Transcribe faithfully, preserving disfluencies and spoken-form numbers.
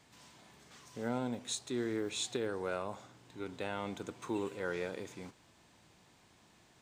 You're on an exterior stairwell to go down to the pool area if you